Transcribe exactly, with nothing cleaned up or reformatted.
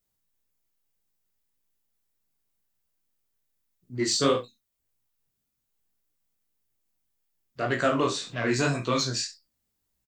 Listo. Dale, Carlos, me avisas entonces.